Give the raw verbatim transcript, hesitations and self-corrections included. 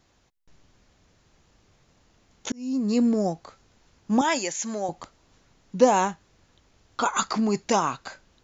Ты не мог. Майя смог. Да. Как мы так?